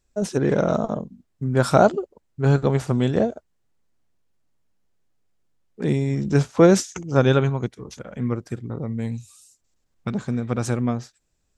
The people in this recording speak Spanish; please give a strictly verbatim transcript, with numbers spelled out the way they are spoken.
sería viajar, viajar con mi familia y después haría lo mismo que tú, o sea, invertirla también para, gener- para hacer más.